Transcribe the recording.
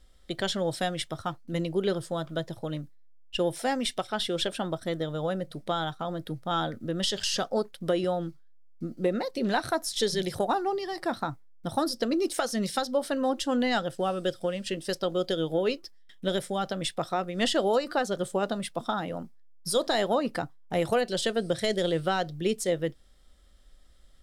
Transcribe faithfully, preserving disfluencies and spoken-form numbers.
בדיקה של רופא המשפחה, בניגוד לרפואת בית החולים. שרופא המשפחה שיושב שם בחדר ורואה מטופל אחר מטופל במשך שעות ביום, באמת עם לחץ שזה לכאורה לא נראה ככה. נכון? זה תמיד נתפס, זה נתפס באופן מאוד שונה, הרפואה בבית חולים שנתפסת הרבה יותר הירואית לרפואת המשפחה, ואם יש הירואיקה זה רפואת המשפחה היום. זאת ההירואיקה, היכולת לשבת בחדר לבד, בלי צוות.